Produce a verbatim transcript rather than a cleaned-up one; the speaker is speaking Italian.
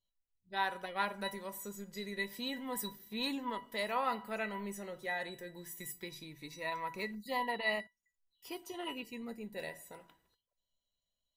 Guarda, guarda, ti posso suggerire film su film, però ancora non mi sono chiari i tuoi gusti specifici, eh, ma che genere, che genere di film ti interessano?